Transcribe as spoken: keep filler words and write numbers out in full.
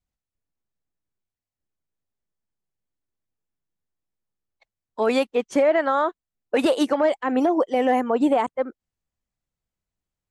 Oye, qué chévere, ¿no? Oye, y como a mí los, los emojis de After,